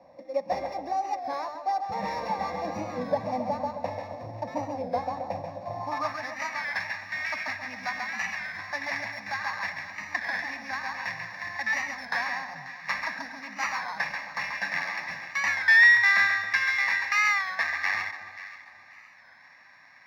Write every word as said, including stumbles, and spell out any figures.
You better blow your top, but put on your rock and keep your hands up. Honey baba, honey baba, honey baba, honey baba, honey baba, honey baba.